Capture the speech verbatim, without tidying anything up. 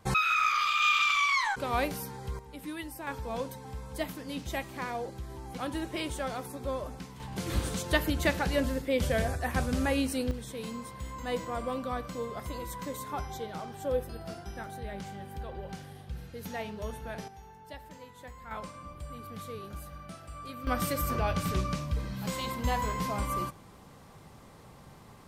Guys, if you're in Southwold, definitely check out the Under the Pier show. I forgot. Definitely check out the Under the Pier show. They have amazing machines made by one guy called, I think it's Chris Hutchin. I'm sorry for the pronunciation. I forgot what his name was, but definitely check out these machines. Even my sister likes them, and she's never excited.